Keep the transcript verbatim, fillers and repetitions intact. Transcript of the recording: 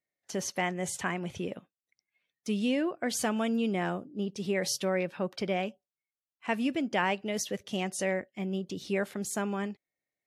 to spend this time with you. Do you or someone you know need to hear a story of hope today? Have you been diagnosed with cancer and need to hear from someone?